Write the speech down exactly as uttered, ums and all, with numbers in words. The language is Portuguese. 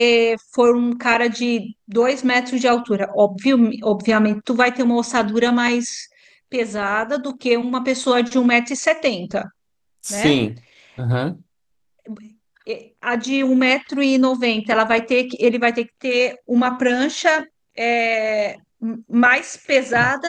for um cara de dois metros de altura. Óbvio, obviamente, tu vai ter uma ossadura mais pesada do que uma pessoa de um metro e setenta, né? Sim. Aham. E A de um metro e noventa, ela vai ter que, ele vai ter que ter uma prancha é, m- mais pesada